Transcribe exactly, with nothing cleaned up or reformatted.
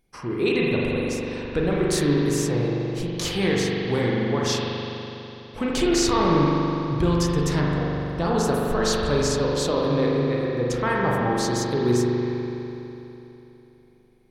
created the place, but number two is saying he cares where you worship. When King Solomon built the temple, that was the first place. So, so in, the, in, the, in the time of Moses, it was